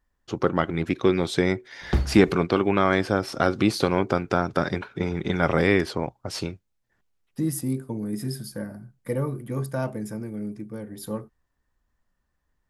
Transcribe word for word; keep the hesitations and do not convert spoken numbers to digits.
súper magníficos. No sé si de pronto alguna vez has, has visto, ¿no? Tanta, ta- en, en, en las redes o así. Sí, sí, como dices, o sea, creo, yo estaba pensando en algún tipo de resort